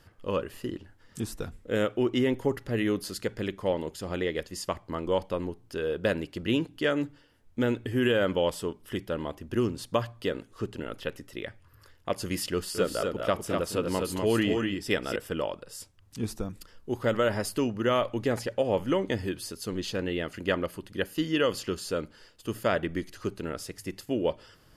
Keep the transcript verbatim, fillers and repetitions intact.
örfil. Just det. Och i en kort period så ska Pelikan också ha legat vid Svartmangatan mot Bennikebrinken. Men hur det än var så flyttade man till Brunnsbacken sjuttonhundratrettiotre. Alltså vid Slussen, Slussen där, på platsen där, där Södermalmstorg senare förlades. Just det. Och själva det här stora och ganska avlånga huset som vi känner igen från gamla fotografier av Slussen stod färdigbyggt sjuttonhundrasextiotvå.